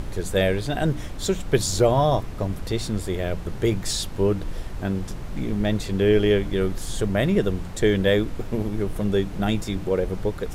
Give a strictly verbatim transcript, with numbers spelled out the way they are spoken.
characters there, isn't it? And such bizarre competitions they have, the big spud, and you mentioned earlier, you know, so many of them turned out from the ninety whatever book